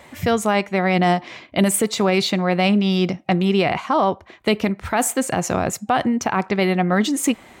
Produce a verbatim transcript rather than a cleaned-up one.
feels like they're in a in a situation where they need immediate help, they can press this S O S button to activate an emergency.